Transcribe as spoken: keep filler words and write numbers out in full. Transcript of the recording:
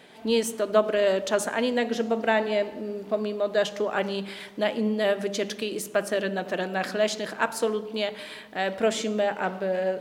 Nie jest to dobry czas ani na grzybobranie pomimo deszczu, ani na inne wycieczki i spacery na terenach leśnych. Absolutnie prosimy, aby